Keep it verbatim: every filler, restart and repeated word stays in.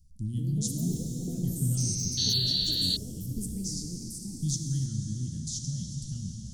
Reinforcement? Yes. For non-performance. Who's greater weight and strength? Whose greater weight and strength? Tell me.